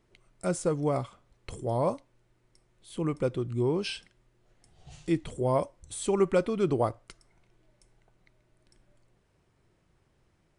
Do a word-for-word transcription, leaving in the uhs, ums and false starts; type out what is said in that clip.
à savoir trois sur le plateau de gauche et trois sur le plateau de droite.